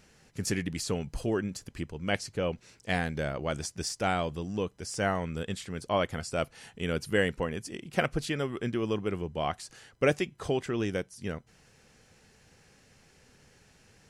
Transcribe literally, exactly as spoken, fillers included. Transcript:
considered to be so important to the people of Mexico, and uh, why this the style, the look, the sound, the instruments, all that kind of stuff. You know, it's very important. It's, it kind of puts you in a, into a little bit of a box. But I think culturally, that's, you know,